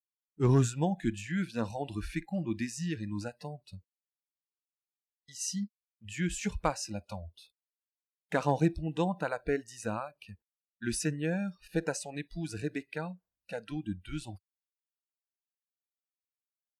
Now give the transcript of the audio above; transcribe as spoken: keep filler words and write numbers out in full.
Heureusement que Dieu vient rendre féconds nos désirs et nos attentes. Ici, Dieu surpasse l'attente, car en répondant à l'appel d'Isaac, le Seigneur fait à son épouse Rebecca cadeau de deux enfants.